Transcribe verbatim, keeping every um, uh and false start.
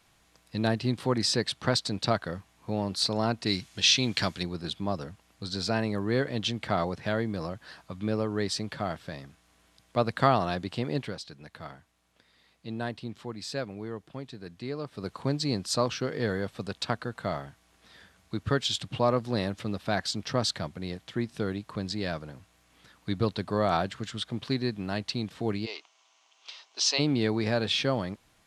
In nineteen forty-six, Preston Tucker, who owned Salanti Machine Company with his mother, was designing a rear-engine car with Harry Miller of Miller Racing Car fame. Brother Carl and I became interested in the car. In nineteen forty-seven, we were appointed a dealer for the Quincy and South Shore area for the Tucker car. We purchased a plot of land from the Faxon Trust Company at three thirty Quincy Avenue. We built a garage, which was completed in nineteen forty-eight. The same year, we had a showing